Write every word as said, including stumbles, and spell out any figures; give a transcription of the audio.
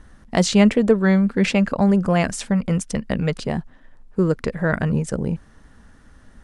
As she entered the room, Grushenka only glanced for an instant at Mitya, who looked at her uneasily.